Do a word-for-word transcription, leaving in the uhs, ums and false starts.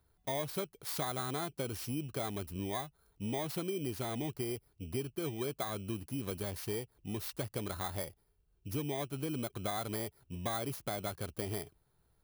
اوسط سالانہ ترسیب کا مجموعہ موسمی نظاموں کے گرتے ہوئے تعدد کی وجہ سے مستحکم رہا ہے، جو معتدل مقدار میں بارش پیدا کرتے ہیں۔